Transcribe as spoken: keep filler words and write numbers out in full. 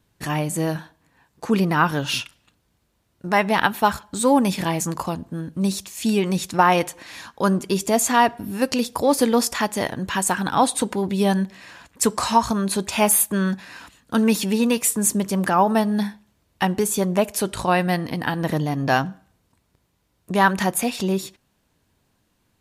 Reise kulinarisch. Weil wir einfach so nicht reisen konnten, nicht viel, nicht weit. Und ich deshalb wirklich große Lust hatte, ein paar Sachen auszuprobieren, zu kochen, zu testen und mich wenigstens mit dem Gaumen ein bisschen wegzuträumen in andere Länder. Wir haben tatsächlich